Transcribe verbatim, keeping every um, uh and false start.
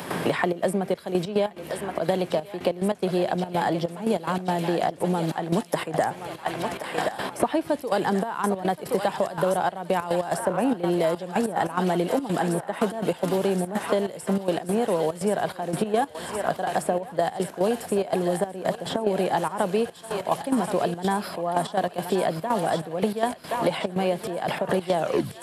لحل الأزمة الخليجية، وذلك في كلمته أمام الجمعية العامة للأمم المتحدة. صحيفة الأنباء عنونت افتتاح الدورة الرابعة والسبعين للجمعية العامة للأمم المتحدة بحضور ممثل سمو الأمير ووزير الخارجية، وترأس وفد الكويت في الوزاري التشاوري العربي وقمة المناخ، وشارك في الدعوة الدولية لحماية الحرية